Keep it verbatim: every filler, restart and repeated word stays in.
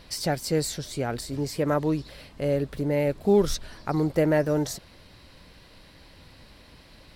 xarxes socials. Iniciem avui el primer curs amb un tema doncs,